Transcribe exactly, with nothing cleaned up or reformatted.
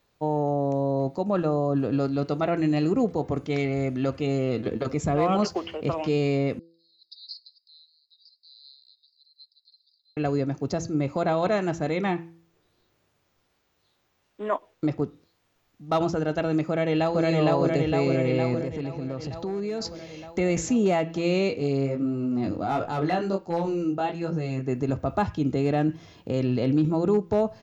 o cómo lo, lo, lo tomaron en el grupo, porque lo que, lo, lo que sabemos no, no escucho, es que... El audio, ¿me escuchás mejor ahora, Nazarena? No. ¿Me escu- Vamos a tratar de mejorar el audio, el audio desde, el audio, el audio, desde los, los estudios. Te decía que eh, hablando con varios de, de, de los papás que integran el, el mismo grupo,